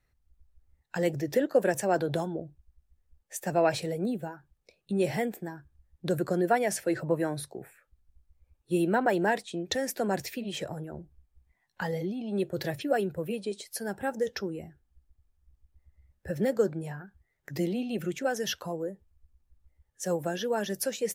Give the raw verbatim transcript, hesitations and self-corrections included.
Ale gdy tylko wracała do domu, stawała się leniwa i niechętna do wykonywania swoich obowiązków. Jej mama i Marcin często martwili się o nią, ale Lili nie potrafiła im powiedzieć, co naprawdę czuje. Pewnego dnia, gdy Lili wróciła ze szkoły, zauważyła, że coś jest